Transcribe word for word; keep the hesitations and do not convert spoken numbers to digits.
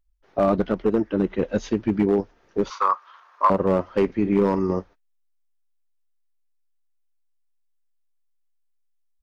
uh, that are present like uh, S A P B O, E S A, or uh, Hyperion.